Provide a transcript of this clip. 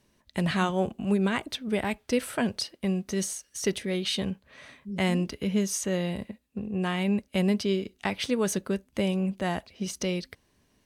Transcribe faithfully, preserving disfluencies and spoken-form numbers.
and how we might react different in this situation. Mm-hmm. And his uh, nine energy actually was a good thing that he stayed